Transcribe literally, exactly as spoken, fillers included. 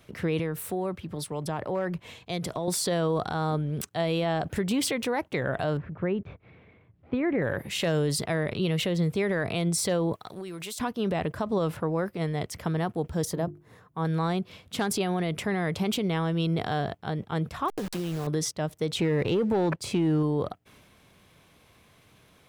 creator for peoples world dot org, and also um, a uh, producer-director of great theater shows, or, you know, shows in theater. And so we were just talking about a couple of her work, and that's coming up. We'll post it up online. Chauncey, I want to turn our attention now. I mean, uh, on, on top of doing all this stuff, that you're able to